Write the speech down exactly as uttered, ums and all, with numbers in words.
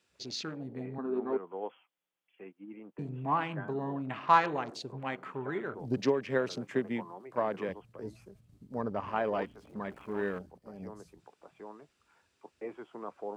has certainly been one of the Número dos, seguir mind-blowing highlights of my career. The George Harrison Tribute Project is one of the highlights of my career.